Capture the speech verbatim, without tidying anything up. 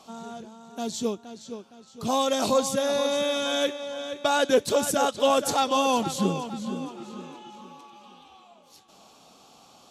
نشد. کار حسین بعد تو سقا تمام شد.